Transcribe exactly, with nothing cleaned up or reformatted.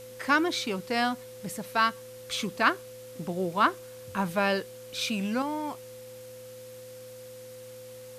כמה שיותר בשפה פשוטה, ברורה, אבל שהיא לא